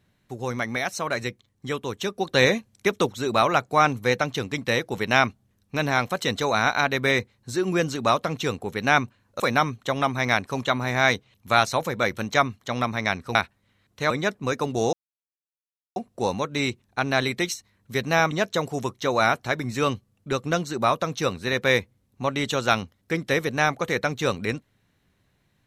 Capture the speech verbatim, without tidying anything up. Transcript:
Phục hồi mạnh mẽ sau đại dịch, nhiều tổ chức quốc tế tiếp tục dự báo lạc quan về tăng trưởng kinh tế của Việt Nam. Ngân hàng Phát triển châu Á A D B giữ nguyên dự báo tăng trưởng của Việt Nam sáu phẩy năm trong năm hai nghìn không trăm hai mươi hai và sáu phẩy bảy phần trăm trong năm hai nghìn không trăm hai mươi ba. Theo mới nhất mới công bố của Moody Analytics, Việt Nam nhất trong khu vực châu Á Thái Bình Dương được nâng dự báo tăng trưởng G D P. Moody cho rằng kinh tế Việt Nam có thể tăng trưởng đến